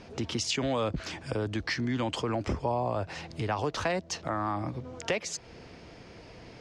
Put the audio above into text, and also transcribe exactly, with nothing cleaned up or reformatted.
des questions euh, de cumul entre l'emploi et la retraite, un texte